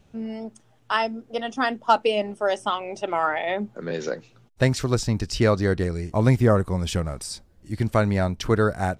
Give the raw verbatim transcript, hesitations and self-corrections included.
Mm, I'm going to try and pop in for a song tomorrow. Amazing. Thanks for listening to T L D R Daily. I'll link the article in the show notes. You can find me on Twitter at